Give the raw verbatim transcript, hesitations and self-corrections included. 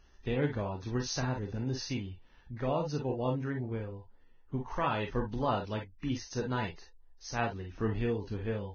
Their gods were sadder than the sea, gods of a wandering will, who cried for blood like beasts at night, sadly from hill to hill.